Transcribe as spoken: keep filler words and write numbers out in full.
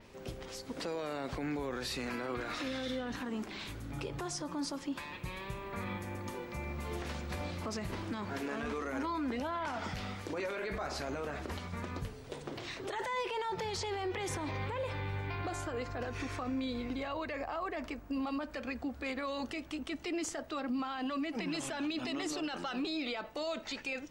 Estaba con vos recién, Laura. Voy a abrir al jardín. ¿Qué pasó con Sofi? José, no. Anda, algo raro. ¿Dónde vas? Voy a ver qué pasa, Laura. Trata de que no te lleven preso, ¿vale? Vas a dejar a tu familia, ahora, ahora que mamá te recuperó, que, que, que tenés a tu hermano, me tenés no, a mí, no, tenés no, no, una no, familia, Pochi, que...